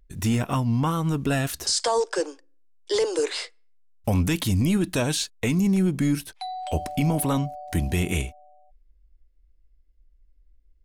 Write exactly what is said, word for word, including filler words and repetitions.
die je al maanden blijft stalken. Limburg. Ontdek je nieuwe thuis en je nieuwe buurt op imovlan punt be.